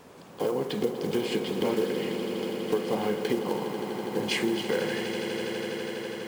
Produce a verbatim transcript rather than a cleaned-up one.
I want to book the Bishop's Buttery for five people in Shrewsbury.